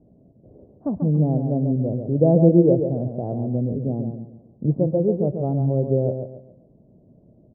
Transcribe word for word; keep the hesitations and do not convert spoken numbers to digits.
Hát még nem, nem mindenki, de azért igyekszem ezt elmondani, igen. Viszont az is ott van, hogy